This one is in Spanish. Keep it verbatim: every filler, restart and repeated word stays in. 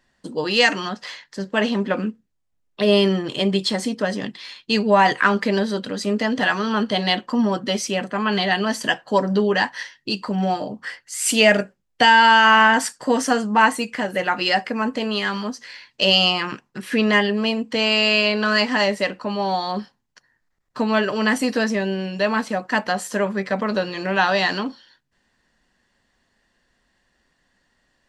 gobiernos. Entonces, por ejemplo, en, en dicha situación, igual, aunque nosotros intentáramos mantener como de cierta manera nuestra cordura y como ciertas cosas básicas de la vida que manteníamos, eh, finalmente no deja de ser como, como una situación demasiado catastrófica por donde uno la vea, ¿no?